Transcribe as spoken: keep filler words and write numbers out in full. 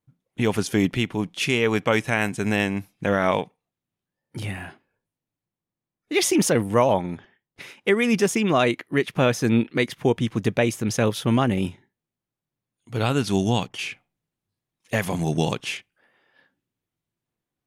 he offers food, people cheer with both hands and then they're out. Yeah. It just seems so wrong. It really does seem like rich person makes poor people debase themselves for money. But others will watch. Everyone will watch.